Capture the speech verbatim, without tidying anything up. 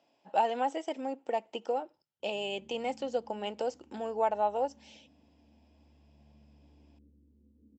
Además de ser muy práctico, eh, tienes tus documentos muy guardados